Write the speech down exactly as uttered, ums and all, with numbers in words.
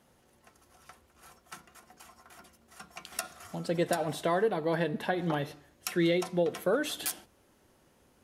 Once I get that one started, I'll go ahead and tighten my three eighths bolt first.